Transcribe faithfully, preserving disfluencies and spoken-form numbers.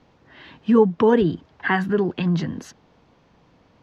Your body has little engines.